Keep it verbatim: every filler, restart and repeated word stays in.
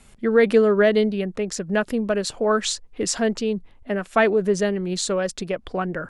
Your regular red Indian thinks of nothing but his horse, his hunting, and a fight with his enemies so as to get plunder.